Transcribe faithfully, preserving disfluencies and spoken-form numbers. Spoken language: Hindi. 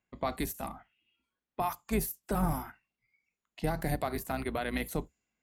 पाकिस्तान। पाकिस्तान क्या कहे पाकिस्तान के बारे में। एक सौ